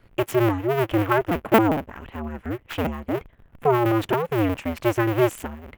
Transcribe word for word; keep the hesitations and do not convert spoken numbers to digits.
It's a matter we can hardly quarrel about, however, she added, for almost all the interest is on his side.